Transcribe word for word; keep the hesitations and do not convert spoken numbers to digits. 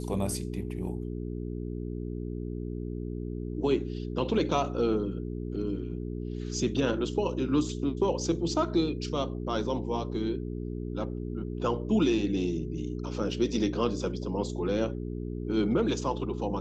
ce qu'on a cité plus haut. Oui, dans tous les cas, euh, euh, c'est bien. Le sport, le, le sport, c'est pour ça que tu vas, par exemple, voir que la, dans tous les, les, les, enfin, je vais dire les grands établissements scolaires, euh, même les centres de formation,